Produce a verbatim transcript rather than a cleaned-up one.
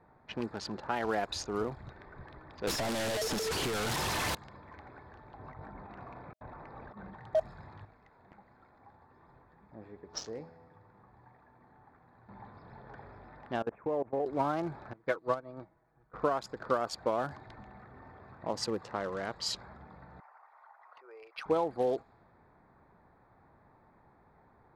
We put some tie wraps through, so it's on there nice and secure. As you can see. Now the twelve volt line I've got running across the crossbar, also with tie wraps, to a twelve volt